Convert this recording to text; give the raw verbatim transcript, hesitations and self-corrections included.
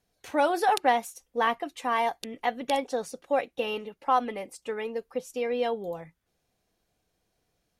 Pro's arrest, lack of trial, and evidential support gained prominence during the Cristero War.